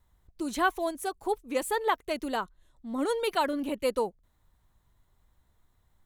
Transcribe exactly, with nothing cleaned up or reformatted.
तुझ्या फोनचं खूप व्यसन लागतंय तुला, म्हणून मी काढून घेतेय तो.